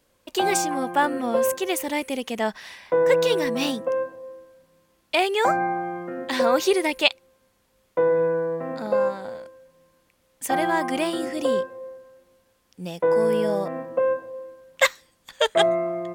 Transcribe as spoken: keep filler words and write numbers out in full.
焼き菓子もパンも好きで揃えてるけど、クッキーがメイン。営業？あ、お昼だけ。あ、それはグレインフリー。猫用。